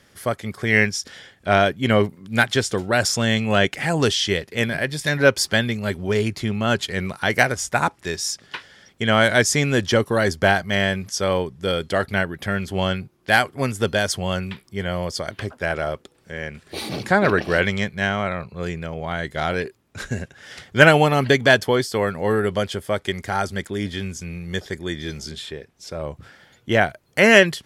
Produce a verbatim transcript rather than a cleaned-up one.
fucking clearance, uh, you know, not just the wrestling, like hella shit. And I just ended up spending like way too much, and I got to stop this. You know, I, I seen the Jokerized Batman, so the Dark Knight Returns one. That one's the best one, you know, so I picked that up, and I'm kind of regretting it now. I don't really know why I got it. Then I went on Big Bad Toy Store and ordered a bunch of fucking Cosmic Legions and Mythic Legions and shit. So, yeah. And